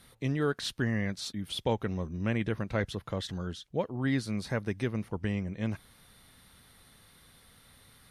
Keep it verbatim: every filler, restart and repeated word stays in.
In your experience, you've spoken with many different types of customers. What reasons have they given for being an in